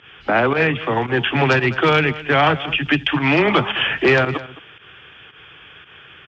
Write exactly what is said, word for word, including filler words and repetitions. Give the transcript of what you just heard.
Bah ouais, il faut emmener tout le monde à l'école, et cetera, s'occuper de tout le monde. Et euh,